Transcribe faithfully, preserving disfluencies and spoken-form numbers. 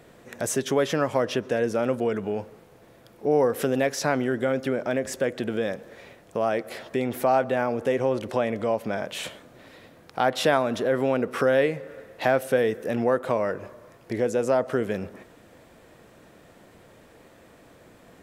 a situation or hardship that is unavoidable, or for the next time you're going through an unexpected event, like being five down with eight holes to play in a golf match. I challenge everyone to pray, have faith, and work hard, because as I've proven,